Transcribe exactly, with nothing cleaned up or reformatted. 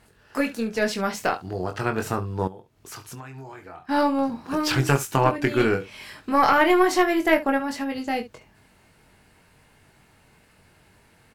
ごい緊張しました。もう渡辺さんのさつまいも愛があもうめちゃめちゃ伝わってくる。もうあれも喋りたいこれも喋りたいって。